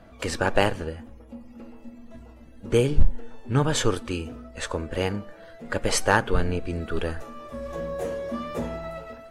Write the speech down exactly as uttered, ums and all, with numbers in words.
que es va perdre. D'ell no va sortir, es comprèn, cap estàtua ni pintura.